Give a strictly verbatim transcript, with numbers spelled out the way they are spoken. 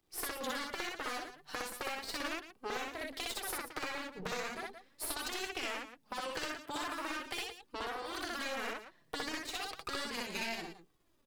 समझौते पर हस्ताक्षर मात्र किछु सप्ताहक बाद सोझे हुनकर पूर्ववर्ती महमूद द्वारा पदच्युत कऽ देल गेल।